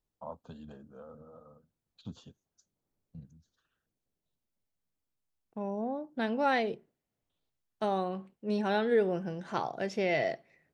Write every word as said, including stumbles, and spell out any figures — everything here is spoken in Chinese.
啊这一类的事情。嗯，哦，难怪，嗯，你好像日文很好，而且